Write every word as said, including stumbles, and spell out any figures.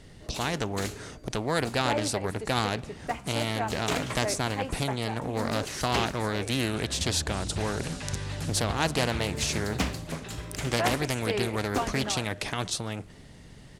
apply the word, but the word of God is the word of God, and uh, that's not an opinion or a thought or a view, it's just God's word. And so I've got to make sure that everything we do, whether we're preaching or counseling,